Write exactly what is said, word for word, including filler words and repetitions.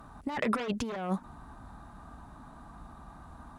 Not a great deal.